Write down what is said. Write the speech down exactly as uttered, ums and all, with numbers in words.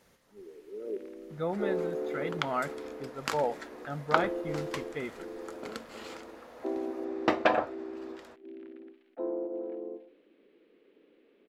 Gomez's trademark is the bold and bright hues he favors.